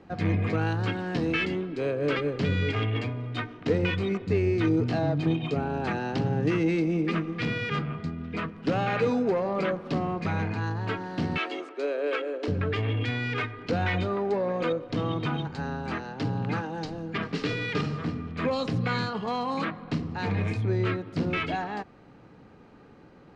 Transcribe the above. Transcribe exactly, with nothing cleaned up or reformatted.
I've been crying, girl. Every day I've been crying. Dry the water from my eyes, girl. Dry the water from my eyes. Cross my heart, I swear to God.